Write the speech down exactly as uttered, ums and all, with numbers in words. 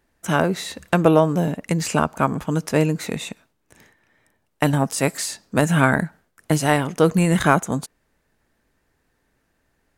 het huis en belandde in de slaapkamer van het tweelingzusje. En had seks met haar. En zij had het ook niet in de gaten, want